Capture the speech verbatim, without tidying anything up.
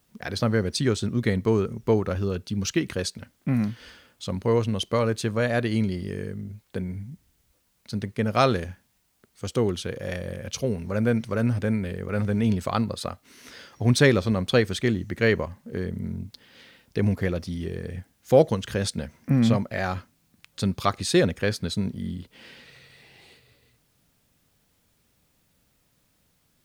ja, det er snart ved at være ti år siden, udgav en bog, bog der hedder De måske kristne, mm. som prøver sådan at spørge lidt til, hvad er det egentlig, øh, den, sådan den generelle forståelse af, af troen, hvordan, den, hvordan, har den, øh, hvordan har den egentlig forandret sig. Og hun taler sådan om tre forskellige begreber, øh, dem hun kalder de øh, forgrundskristne, mm. som er sådan praktiserende kristne, sådan i